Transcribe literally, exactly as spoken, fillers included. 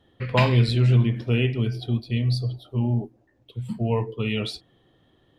Pong is usually played with two teams of two to four players.